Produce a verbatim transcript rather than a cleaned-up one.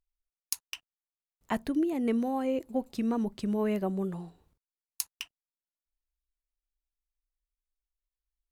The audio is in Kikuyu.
Atumia nĩ moĩ gũkima mũkimo wega mũno.